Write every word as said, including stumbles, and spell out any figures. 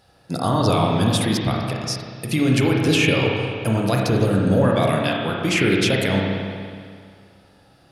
an Amazon Ministries podcast. If you enjoyed this show and would like to learn more about our network, be sure to check out